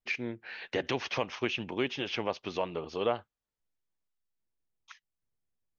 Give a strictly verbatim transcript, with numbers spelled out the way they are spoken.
Brötchen. Der Duft von frischen Brötchen ist schon was Besonderes, oder?